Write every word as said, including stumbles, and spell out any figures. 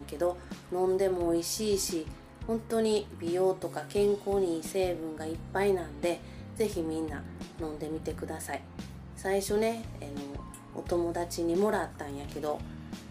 けど、飲んでも美味しいし、本当に美容とか健康にいい成分がいっぱいなんで、ぜひみんな飲んでみてください。最初ね、あのお友達にもらったんやけど、